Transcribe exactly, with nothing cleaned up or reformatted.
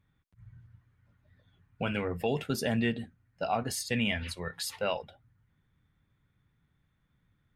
When the revolt was ended, the Augustinians were expelled.